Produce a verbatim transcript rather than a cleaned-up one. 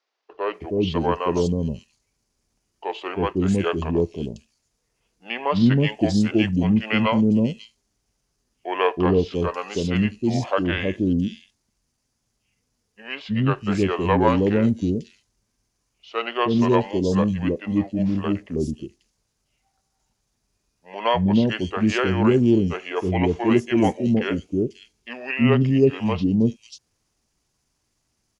Ka juru sabanan ka sɔrɔ i ma dɛsɛya kalan n'i ma segin kɔ n'i kɔntinena o la ka kana ni seli to hakɛ ye i b'i sigi ka dɛsɛya laban kɛ sani ka salamu fila i bɛ tɛmɛko fila de kɛ munna parce que tahiya yɔrɔ in tahiya fɔlɔfɔlɔ i ma o kɛ i wulila k'i jɔ i ma